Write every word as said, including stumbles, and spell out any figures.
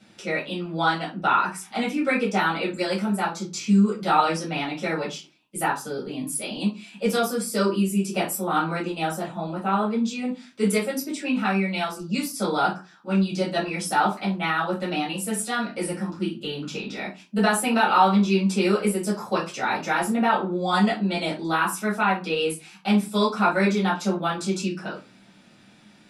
in one box. And if you break it down, it really comes out to two dollars a manicure, which is absolutely insane. It's also so easy to get salon-worthy nails at home with Olive and June. The difference between how your nails used to look when you did them yourself and now with the Mani system is a complete game changer. The best thing about Olive and June too is it's a quick dry. It dries in about one minute, lasts for five days, and full coverage in up to one to two coats.